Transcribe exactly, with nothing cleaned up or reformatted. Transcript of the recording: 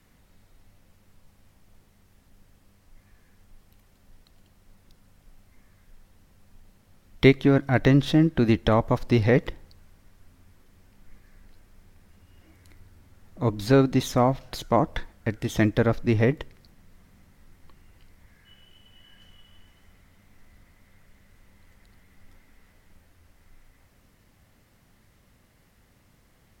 Take your attention to the top of the head. Observe the soft spot at the center of the head.